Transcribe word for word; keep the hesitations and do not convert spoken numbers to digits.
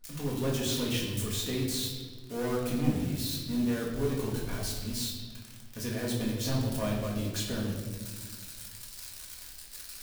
of legislation for states or communities in their political capacities, as it has been exemplified by the experiment.